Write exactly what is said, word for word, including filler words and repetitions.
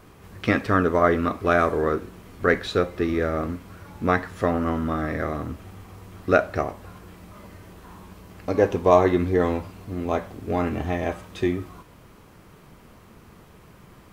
can't turn the volume up loud or it breaks up the um, microphone on my um, laptop. I got the volume here on, on like one and a half, two.